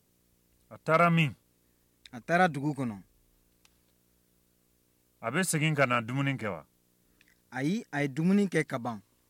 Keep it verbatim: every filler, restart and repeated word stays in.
A taara min? A taara dugu kɔnɔ. A bɛ segin ka na dumuni kɛ wa? Ayi, a ye dumuni kɛ ka ban.